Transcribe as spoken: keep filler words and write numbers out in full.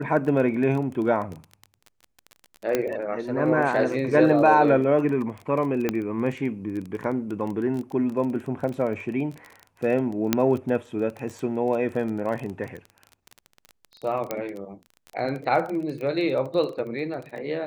لحد ما رجليهم توجعهم. ايوه ايوه عشان هم انما مش انا عايزين زياده بتكلم بقى على عضليه. الراجل المحترم اللي بيبقى ماشي ب- بخم بدمبلين، كل دمبل فيهم خمسة وعشرين، فاهم، وموت نفسه، ده تحسه ان هو ايه، فاهم، رايح ينتحر. صعب، ايوه. انت عارف بالنسبه لي افضل تمرين الحقيقه